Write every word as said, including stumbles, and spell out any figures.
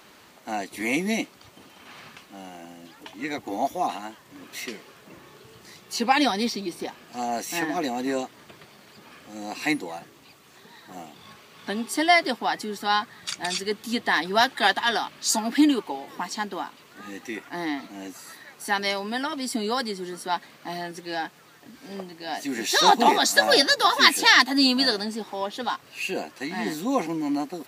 啊均匀，嗯、呃、一个光滑哈皮儿。七八两的是一些。啊，七八两的，嗯、呃、很多，啊。蹬起来的话，就是说，嗯、呃，这个地单越个大了，商品率高，花钱多。哎对。嗯。嗯。现在我们老百姓要的就是说，嗯、呃，这个。嗯，这个就是实惠，多实惠，那多花钱，他就因为这个东西好，是吧？是，他一做什么那都。